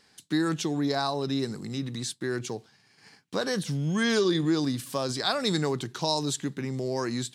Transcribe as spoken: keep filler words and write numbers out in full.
spiritual reality and that we need to be spiritual. But it's really, really fuzzy. I don't even know what to call this group anymore. It used